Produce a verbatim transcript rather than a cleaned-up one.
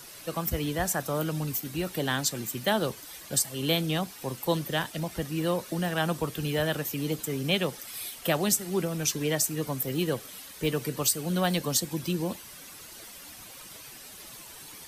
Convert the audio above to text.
concedidas a todos los municipios que la han solicitado. Los aguileños, por contra, hemos perdido una gran oportunidad de recibir este dinero, que a buen seguro nos hubiera sido concedido, pero que por segundo año consecutivo